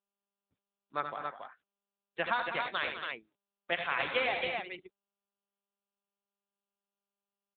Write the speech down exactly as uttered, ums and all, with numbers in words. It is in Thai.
มากกว่ามากกว่าจะถ้าเก็บใหม่ไปขายแยกเอง